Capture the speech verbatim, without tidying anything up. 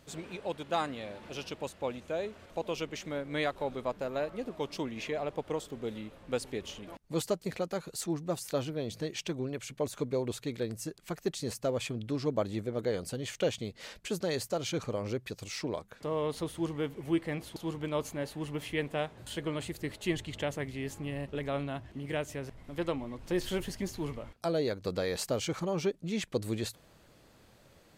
I oddanie Rzeczypospolitej po to, żebyśmy my jako obywatele nie tylko czuli się, ale po prostu byli bezpieczni. W ostatnich latach służba w Straży Granicznej, szczególnie przy polsko-białoruskiej granicy, faktycznie stała się dużo bardziej wymagająca niż wcześniej, przyznaje starszy chorąży Piotr Szulak. To są służby w weekend, służby nocne, służby w święta, w szczególności w tych ciężkich czasach, gdzie jest nielegalna migracja. No wiadomo, no, to jest przede wszystkim służba. Ale jak dodaje starszy chorąży, dziś po dwudziestu